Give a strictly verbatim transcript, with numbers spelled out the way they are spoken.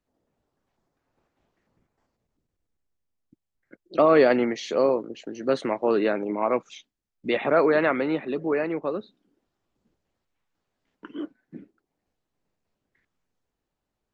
اه يعني مش اه مش مش بسمع خالص يعني، ما اعرفش. بيحرقوا يعني، عمالين يحلبوا يعني وخلاص.